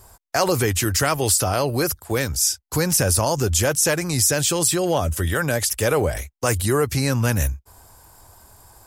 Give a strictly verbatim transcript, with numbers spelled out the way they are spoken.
Elevate your travel style with Quince. Quince has all the jet-setting essentials you'll want for your next getaway, like European linen,